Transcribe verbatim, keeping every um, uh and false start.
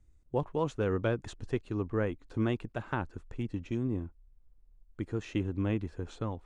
What was there about this particular break to make it the hat of Peter Junior? Because she had made it herself.